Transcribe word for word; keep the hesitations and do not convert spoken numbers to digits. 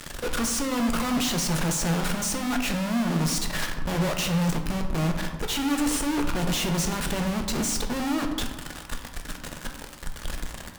but was so unconscious of herself and so much amused by watching other people that she never thought whether she was left unnoticed or not.